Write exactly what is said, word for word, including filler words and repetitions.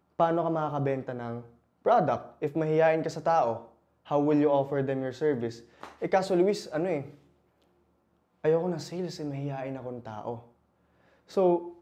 Paano ka makakabenta ng product? If mahihain ka sa tao, how will you offer them your service? Eh kaso Luis, ano eh, ayoko na sales eh, mahihain akong tao. So,